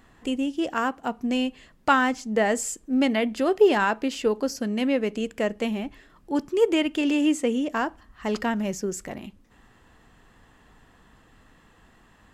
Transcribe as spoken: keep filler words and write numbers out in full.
थी कि आप अपने पाँच दस मिनट जो भी आप इस शो को सुनने में व्यतीत करते हैं उतनी देर के लिए ही सही आप हल्का महसूस करें।